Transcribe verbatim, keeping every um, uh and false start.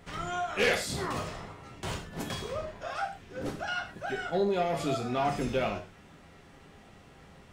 Yes! The only option is to knock him down.